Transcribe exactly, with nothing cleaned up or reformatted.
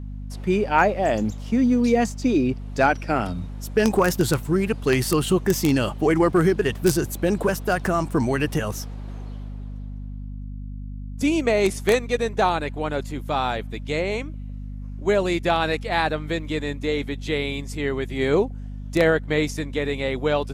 P I N Q U E S T dot com. SpinQuest is a free-to-play social casino. Void where prohibited. Visit spin quest dot com for more details. Team Ace, Vingan and Donick, one oh two point five The Game. Willie Donick, Adam Vingan, and David Janes here with you. Derek Mason getting a well